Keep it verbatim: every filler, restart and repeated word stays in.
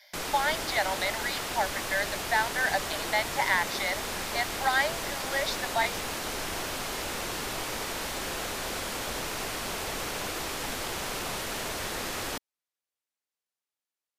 Fine gentleman Reed Carpenter, the founder of Amen to Action, and Brian Coolish, the vice